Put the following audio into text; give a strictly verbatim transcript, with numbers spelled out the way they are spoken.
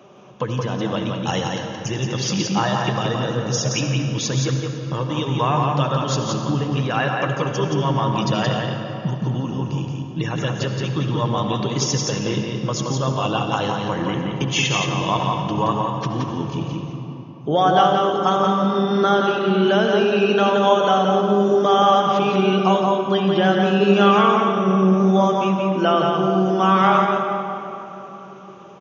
पढ़ी जाने वाली आयत ज़ेरे तफसीर आयत के बारे में हज़रत सईद बिन मुसय्यब रज़ियल्लाहु तआला अन्हु से मंक़ूल है कि ये आयत पढ़कर जो दुआ मांगी जाए वो कबूल होगी। लिहाजा जब भी कोई दुआ मांगे तो इससे पहले मज़कूरा वाला आयत पढ़ लें, इंशाअल्लाह दुआ कबूल होगी। वलौ अन्ना लिल्लज़ीना ज़लमू मा फिल अर्दि जमीअन व मिस्लहु मअहु